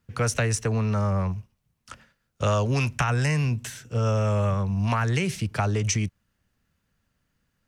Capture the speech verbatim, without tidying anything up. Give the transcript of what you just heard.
că ăsta este un, uh, uh, un talent uh, malefic al legiuitorului.